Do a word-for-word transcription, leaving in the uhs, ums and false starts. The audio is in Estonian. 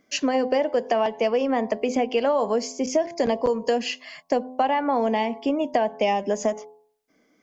Dušš mõjub ergutavalt ja võimendab isegi loovust, siis õhtune kuum dušš toob parema une, kinnitavad teadlased.